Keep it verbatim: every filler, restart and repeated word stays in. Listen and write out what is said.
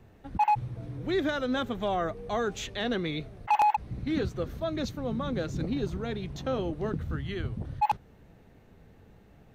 We've had enough of our arch enemy. He is the fungus from among us, and he is ready to work for you.